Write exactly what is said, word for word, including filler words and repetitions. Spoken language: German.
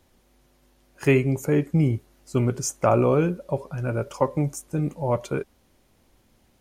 Regen fällt nie, somit ist Dallol auch einer der trockensten Orte.